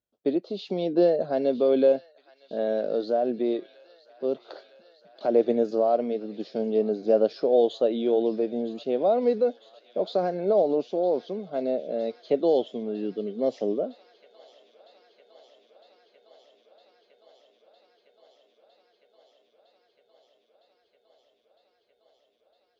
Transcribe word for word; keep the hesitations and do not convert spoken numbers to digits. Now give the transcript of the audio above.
British miydi? Hani böyle e, özel bir ırk talebiniz var mıydı, düşünceniz ya da şu olsa iyi olur dediğiniz bir şey var mıydı? Yoksa hani ne olursa olsun hani e, kedi olsun vücudunuz nasıldı?